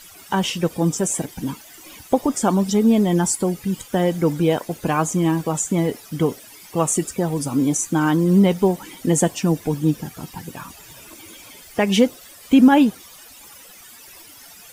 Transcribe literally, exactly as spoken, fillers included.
až do konce srpna. Pokud samozřejmě nenastoupí v té době o prázdninách vlastně do klasického zaměstnání nebo nezačnou podnikat a tak dále. Takže ty mají